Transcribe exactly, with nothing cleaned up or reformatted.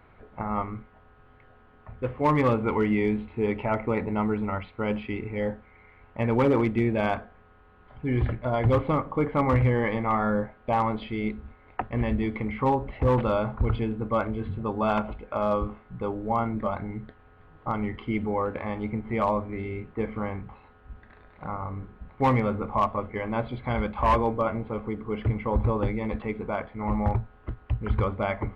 um, the formulas that were used to calculate the numbers in our spreadsheet here. And the way that we do that, we just uh, go some, click somewhere here in our balance sheet, and then do Control tilde, which is the button just to the left of the one button on your keyboard, and you can see all of the different um, formulas that pop up here. And that's just kind of a toggle button, so if we push Control tilde again, it takes it back to normal. It just goes back and